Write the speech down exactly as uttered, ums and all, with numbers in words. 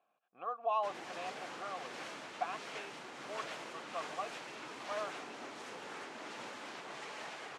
NerdWallet's financial journalism, fact-based reporting for some light-speed clarity.